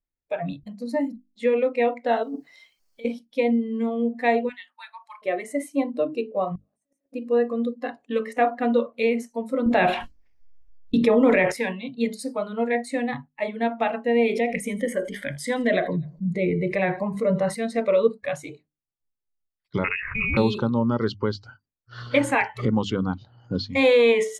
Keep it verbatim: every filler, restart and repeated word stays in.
para mí. Entonces, yo lo que he optado es que no caigo en el juego, porque a veces siento que cuando este tipo de conducta lo que está buscando es confrontar y que uno reaccione, y entonces cuando uno reacciona hay una parte de ella que siente satisfacción de, la, de, de que la confrontación se produzca así. Claro, está buscando una respuesta. Exacto. Emocional, así. Es,